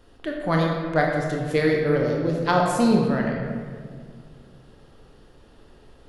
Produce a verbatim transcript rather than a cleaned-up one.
Doctor Corney breakfasted very early without seeing Vernon.